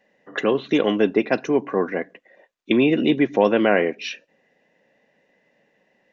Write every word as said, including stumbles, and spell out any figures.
He worked closely on the Decatur project, immediately before their marriage.